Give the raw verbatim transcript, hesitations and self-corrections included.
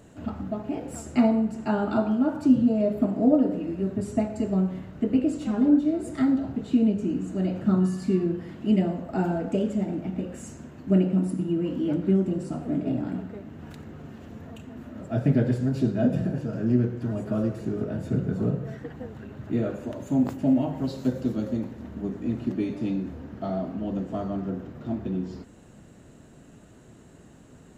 Buckets, and uh, I would love to hear from all of you your perspective on the biggest challenges and opportunities when it comes to, you know, uh, data and ethics when it comes to the U A E and building sovereign A I. I think I just mentioned that, so I leave it to my colleagues to answer it as well. Yeah, from from our perspective, I think with incubating uh, more than five hundred companies,